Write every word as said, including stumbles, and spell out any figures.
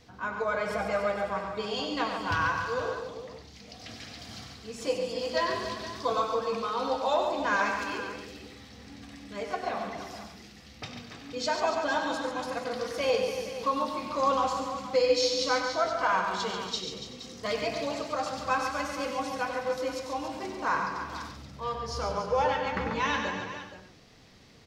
Agora a Isabel vai levar bem lavado. Em seguida, coloca o limão ou vinagre, né, Isabel? E já voltamos para mostrar para vocês como ficou o nosso peixe já cortado, gente. Daí depois o próximo passo vai ser mostrar para vocês como fritar. Ó, pessoal, agora, né, cunhada?